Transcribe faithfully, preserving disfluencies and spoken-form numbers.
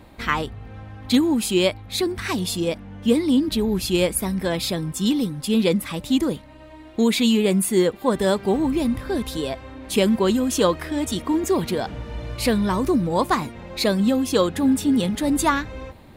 台、植物学、生态学、园林植物学三个省级领军人才梯队，五十余人次获得国务院特帖、全国优秀科技工作者、省劳动模范、省优秀中青年专家。